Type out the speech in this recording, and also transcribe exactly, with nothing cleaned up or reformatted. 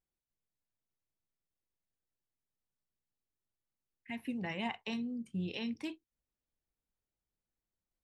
Hai phim đấy à, em thì em thích